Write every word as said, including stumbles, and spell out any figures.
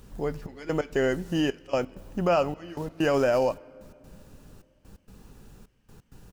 ปกติผมก็จะมาเจอพี่ตอนที่บ้านผมก็อยู่คนเดียวแล้วอ่ะ